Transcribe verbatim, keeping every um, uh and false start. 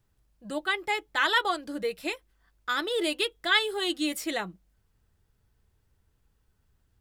দোকানটায় তালা বন্ধ দেখে আমি রেগে কাঁই হয়ে গিয়েছিলাম।